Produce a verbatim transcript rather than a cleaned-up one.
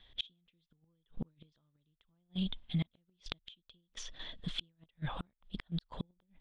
She enters the wood where it is already twilight, and at every step she takes, the fear at her heart becomes colder